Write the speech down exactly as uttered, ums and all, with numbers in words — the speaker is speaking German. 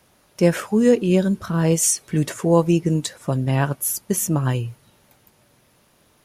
Der Frühe Ehrenpreis blüht vorwiegend von März bis Mai.